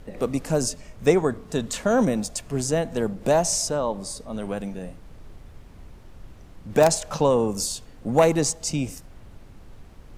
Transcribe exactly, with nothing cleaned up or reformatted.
but because they were determined to present their best selves on their wedding day. Best clothes, whitest teeth,